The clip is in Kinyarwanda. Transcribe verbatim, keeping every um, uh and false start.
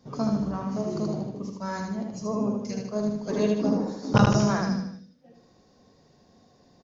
ubukangurambaga ku kurwanya ihohoterwa rikorerwa abana